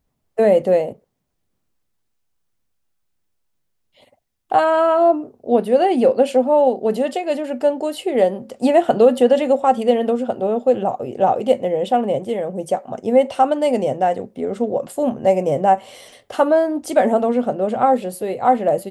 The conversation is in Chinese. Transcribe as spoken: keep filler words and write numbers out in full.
对对。啊，我觉得有的时候，我觉得这个就是跟过去人，因为很多觉得这个话题的人都是很多会老一老一点的人，上了年纪的人会讲嘛，因为他们那个年代，就比如说我父母那个年代，他们基本上都是很多是二十岁、二十来岁